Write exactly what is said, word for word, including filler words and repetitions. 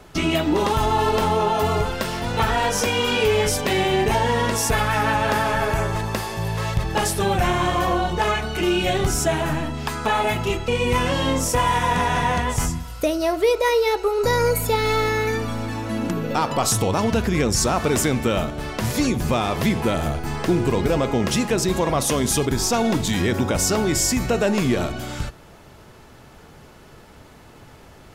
de amor, paz e esperança. Pastoral da Criança, para que crianças tenham vida em abundância. A Pastoral da Criança apresenta Viva a Vida, um programa com dicas e informações sobre saúde, educação e cidadania.